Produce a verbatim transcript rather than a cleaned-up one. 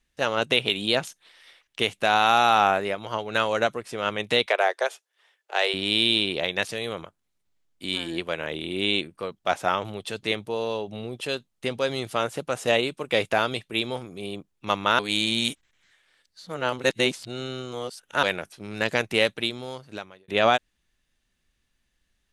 se llama Tejerías, que está, digamos, a una hora aproximadamente de Caracas. Ahí, ahí nació mi mamá. Y bueno, ahí co- pasábamos mucho tiempo, mucho tiempo de mi infancia pasé ahí porque ahí estaban mis primos, mi mamá, vi son hombres de unos, ah, bueno, una cantidad de primos, la mayoría